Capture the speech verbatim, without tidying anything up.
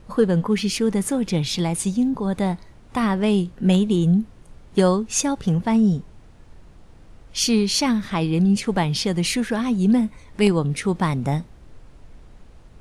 绘本故事书的作者是来自英国的大卫·梅林，由萧平翻译，是上海人民出版社的叔叔阿姨们为我们出版的。